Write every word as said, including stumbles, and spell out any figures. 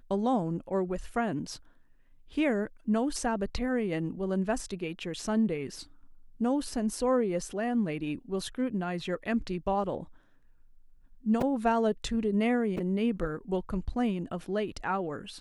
alone or with friends. Here, no Sabbatarian will investigate your Sundays. No censorious landlady will scrutinize your empty bottle. No valetudinarian neighbor will complain of late hours.